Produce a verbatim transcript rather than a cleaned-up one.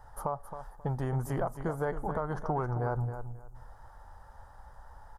indem sie abgesägt oder gestohlen werden.